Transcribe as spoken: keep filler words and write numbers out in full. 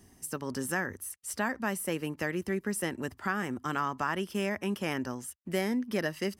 desserts. Start by saving thirty-three percent with Prime on all body care and candles. Then get a fifty